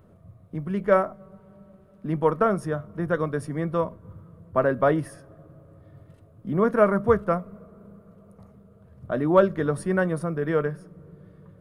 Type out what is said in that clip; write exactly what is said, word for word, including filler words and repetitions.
implica la importancia de este acontecimiento para el país. Y nuestra respuesta, al igual que los cien años anteriores,